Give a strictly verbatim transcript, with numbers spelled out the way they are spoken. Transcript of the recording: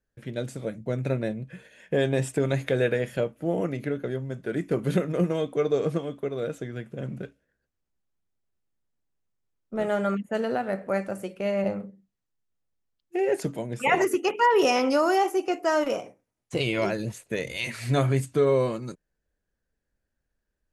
Al final se reencuentran en, en este, una escalera de Japón y creo que había un meteorito, pero no, no me acuerdo, no me acuerdo de eso exactamente. Bueno, no me sale la respuesta, así que Eh, supongo que voy está a bien. decir que está bien, yo voy a decir que está bien. Sí, igual, este, no has visto,